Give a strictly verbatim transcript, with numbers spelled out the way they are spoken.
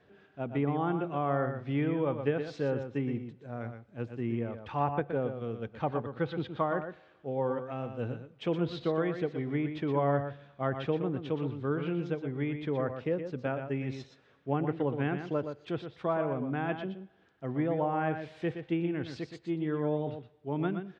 Uh, beyond our view of this as the, uh, as the uh, topic of uh, the cover of a Christmas card, or uh, the children's stories that we read to our, our children, the children's versions that we read to our kids about these wonderful events, let's just try to imagine a real live fifteen or sixteen year old woman